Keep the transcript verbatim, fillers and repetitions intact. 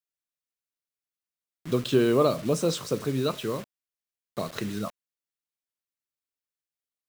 Donc euh, voilà, moi ça je trouve ça très bizarre, tu vois. Enfin, très bizarre.